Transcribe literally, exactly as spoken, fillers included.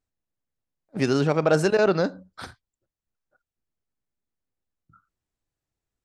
A vida do jovem brasileiro, né?